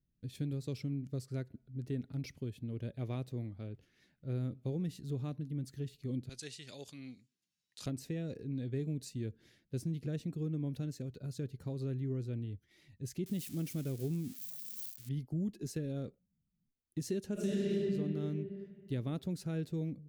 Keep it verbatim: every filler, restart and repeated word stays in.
Ich finde, du hast auch schon was gesagt mit den Ansprüchen oder Erwartungen halt. Äh, warum ich so hart mit ihm ins Gericht gehe und tatsächlich auch einen Transfer in Erwägung ziehe, das sind die gleichen Gründe. Momentan ist ja auch, hast du ja auch die Causa Leroy Sané. Es geht nicht manchmal darum, wie gut ist er, ist er tatsächlich, sondern die Erwartungshaltung,